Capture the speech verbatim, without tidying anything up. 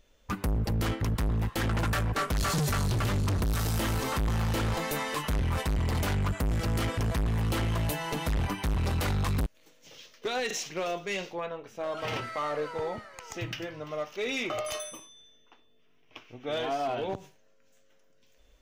Guys, grabe ang kuha ng kasamang pare ko. Silver na malaki. So guys, yeah. Oh.